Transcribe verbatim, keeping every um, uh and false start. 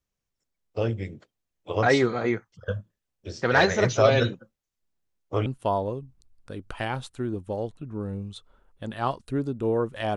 دايفنج غطس. ايوه ايوه. بس طب انا عايز يعني اسالك انت سؤال. عندك and followed. They passed through the vaulted rooms and out through the door of Adam.